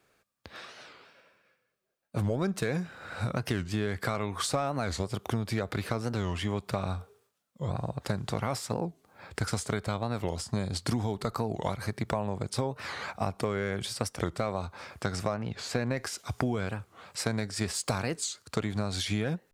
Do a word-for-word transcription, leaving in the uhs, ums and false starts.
V momente, keď je Karl už sám aj zatrpknutý a prichádza do jeho života tento Russell, tak sa stretávame vlastne s druhou takou archetypálnou vecou a to je, že sa stretáva tzv. Senex a Puer. Senex je starec, ktorý v nás žije